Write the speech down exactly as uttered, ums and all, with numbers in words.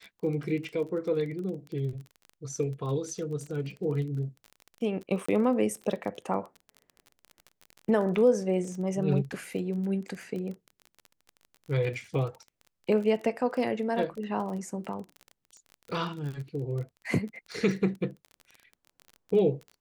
como criticar o Porto Alegre, não, porque o São Paulo, sim, é uma cidade horrenda. Sim, eu fui uma vez pra capital. Não, duas vezes, mas é É, muito feio, muito feio. é, de fato. Eu vi até calcanhar de É. maracujá lá em São Paulo. Ah, que horror. Bom,